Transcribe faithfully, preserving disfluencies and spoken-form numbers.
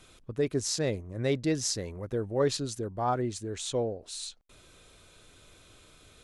But they could sing, and they did sing with their voices, their bodies, their souls.